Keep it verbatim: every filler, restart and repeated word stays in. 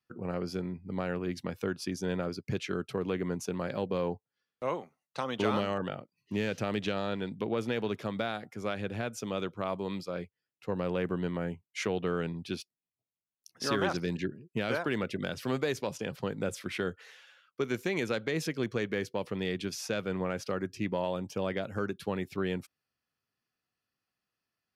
when I was in the minor leagues, my third season in, I was a pitcher, tore ligaments in my elbow. Oh, Tommy John. Blew my arm out. Yeah, Tommy John, and but wasn't able to come back because I had had some other problems. I tore my labrum in my shoulder and just a You're series a of injuries. Yeah, I was yeah. pretty much a mess from a baseball standpoint, that's for sure. But the thing is, I basically played baseball from the age of seven when I started T-ball until I got hurt at twenty-three and